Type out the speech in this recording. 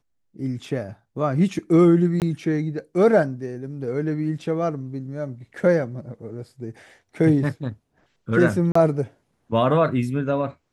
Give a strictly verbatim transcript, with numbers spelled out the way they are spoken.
İlçe. Var hiç öyle bir ilçeye gide. Ören diyelim de öyle bir ilçe var mı bilmiyorum ki. Köy ama orası değil. Köy ismi. Öyle. Kesin vardı. Var var, İzmir'de var.